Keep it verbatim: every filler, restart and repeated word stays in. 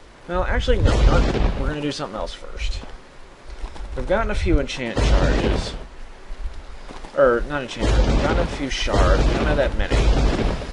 Well, actually, no, not, we're going to do something else first. We've gotten a few enchant charges. Or, not enchant, we've gotten a few shards. We don't have that many.